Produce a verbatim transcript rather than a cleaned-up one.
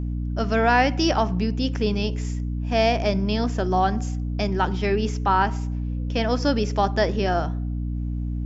A variety of beauty clinics, hair and nail salons and luxury spas can also be spotted here